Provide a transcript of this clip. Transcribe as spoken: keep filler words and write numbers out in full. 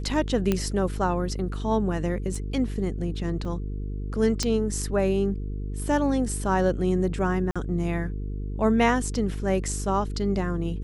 touch of these snowflowers in calm weather is infinitely gentle, glinting, swaying, settling silently in the dry mountain air, or massed in flakes soft and downy,